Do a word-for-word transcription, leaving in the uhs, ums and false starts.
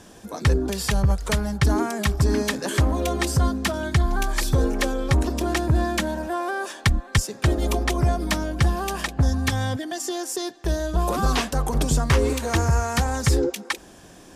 Cuando empezaba a calentarte, dejamos la luz apagada. Suelta lo que tú eres de verdad, sin pena y con pura maldad. Nena, dime si así te va. Cuando no estás con tus amigas,